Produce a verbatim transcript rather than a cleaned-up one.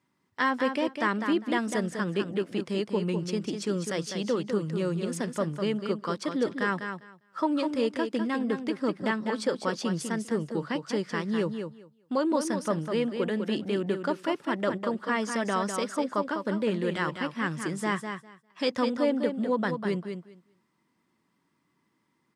a vê kép tám vê i pê đang dần khẳng định được vị thế của mình trên thị trường giải trí đổi thưởng nhờ những sản phẩm game cực có chất lượng cao. Không những thế, các tính năng được tích hợp đang hỗ trợ quá trình săn thưởng của khách chơi khá nhiều. Mỗi một sản phẩm game của đơn vị đều được cấp phép hoạt động công khai, do đó sẽ không có các vấn đề lừa đảo khách hàng diễn ra. Hệ thống game được mua bản quyền.